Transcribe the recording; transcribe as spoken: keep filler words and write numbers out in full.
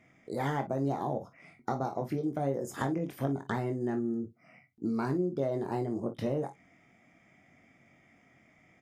Ja, bei mir auch. Aber auf jeden Fall, es handelt von einem Mann, der in einem Hotel